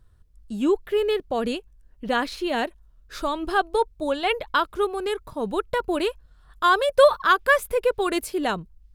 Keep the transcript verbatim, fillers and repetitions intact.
ইউক্রেনের পরে রাশিয়ার সম্ভাব্য পোল্যাণ্ড আক্রমণের খবরটা পড়ে আমি তো আকাশ থেকে পড়েছিলাম!